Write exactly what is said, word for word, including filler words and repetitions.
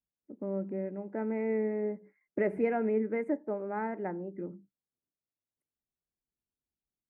Como que nunca me prefiero mil veces tomar la micro.